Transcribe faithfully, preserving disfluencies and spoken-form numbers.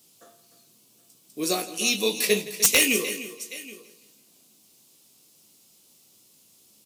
was on evil continually.